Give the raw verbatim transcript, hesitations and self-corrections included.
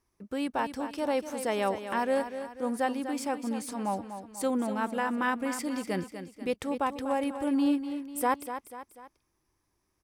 बै बाथौ खेराय फुजायाव आरो रंजालि बैसागुनि समाव जौ नङाब्ला माब्रै सोलिगोन बेथ' बाथौआरिफोरनि जात.